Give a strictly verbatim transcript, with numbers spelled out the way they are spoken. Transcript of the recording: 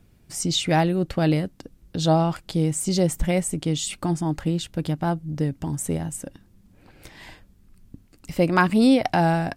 Si je suis allée aux toilettes, genre que si je stresse et que je suis concentrée, je suis pas capable de penser à ça. Fait que Marie, euh,